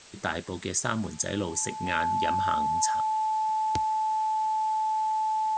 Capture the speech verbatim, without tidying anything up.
大埔嘅三門仔路食晏飲下午茶